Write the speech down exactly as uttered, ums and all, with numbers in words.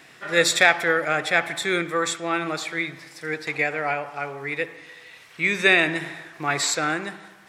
This chapter, uh, chapter two and verse one, let's read through it together. I'll, I will read it. You then, my son,